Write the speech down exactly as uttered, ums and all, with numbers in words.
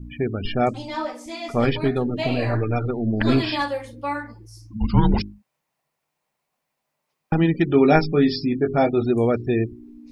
شب و شب کاهش پیدا میکنه، حمل و نقل عمومیش. همینه که دولت بایستی بپردازه بابت